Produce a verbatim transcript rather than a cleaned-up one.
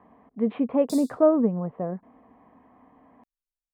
Did she take any clothing with her?